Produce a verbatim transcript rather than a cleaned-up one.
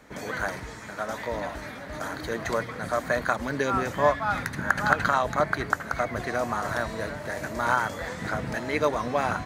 โขทัยนะครับแล้วก็เชิญชวนนะครับแฟนคลับเหมือนเดิมโดยเฉพาะข้างข่าวพระจิตนะครับมาที่เรามาให้ความใหญ่กันมากนะครับแมตช์นี้ก็หวังว่า